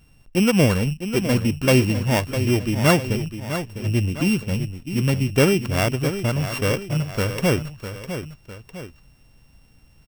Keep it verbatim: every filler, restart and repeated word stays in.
In the morning, in the it morning, may be blazing hot and you'll be melting, be melting, and in the evening, you may be very glad of a flannel shirt and a fur coat.